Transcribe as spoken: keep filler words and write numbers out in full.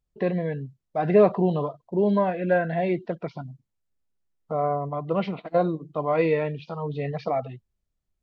ترم منه. بعد كده كورونا بقى، كورونا الى نهايه ثالثه سنه. فما قضيناش الحياه الطبيعيه يعني في ثانوي زي الناس العاديه.